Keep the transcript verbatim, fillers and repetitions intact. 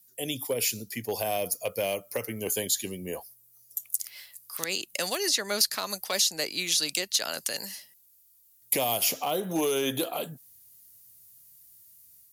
any question that people have about prepping their Thanksgiving meal. Great. And what is your most common question that you usually get, Jonathan? Gosh, I would... I,